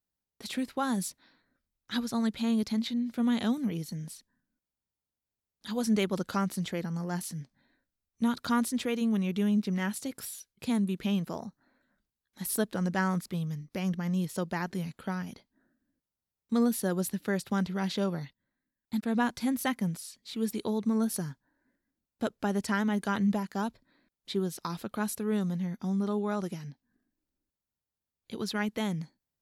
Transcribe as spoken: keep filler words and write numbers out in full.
The truth was, I was only paying attention for my own reasons. I wasn't able to concentrate on the lesson. Not concentrating when you're doing gymnastics can be painful. I slipped on the balance beam and banged my knee so badly I cried. Melissa was the first one to rush over, and for about ten seconds she was the old Melissa. But by the time I'd gotten back up, she was off across the room in her own little world again. It was right then